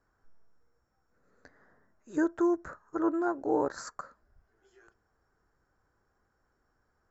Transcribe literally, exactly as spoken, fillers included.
ютуб рудногорск